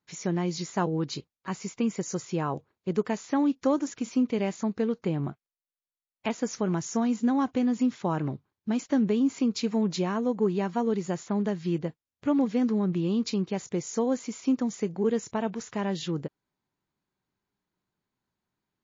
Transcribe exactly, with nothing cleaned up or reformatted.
profissionais de saúde, assistência social, educação e todos que se interessam pelo tema. Essas formações não apenas informam, mas também incentivam o diálogo e a valorização da vida, promovendo um ambiente em que as pessoas se sintam seguras para buscar ajuda.